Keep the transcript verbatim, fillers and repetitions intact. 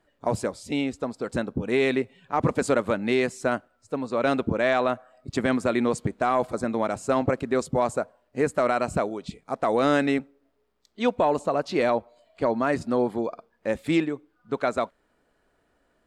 ao Celcinho, estamos torcendo por ele, a professora Vanessa, estamos orando por ela, e tivemos ali no hospital fazendo uma oração para que Deus possa restaurar a saúde. A Tawane e o Paulo Salatiel, que é o mais novo é, filho do casal.